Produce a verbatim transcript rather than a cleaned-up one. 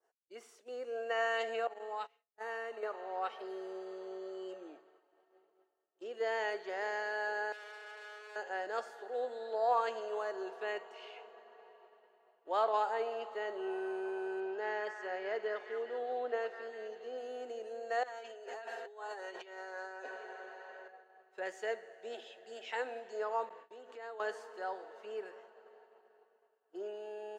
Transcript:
بسم الله الرحمن الرحيم إذا جاء نصر الله والفتح ورأيت الناس يدخلون في دين الله أفواجا فسبح بحمد ربك واستغفره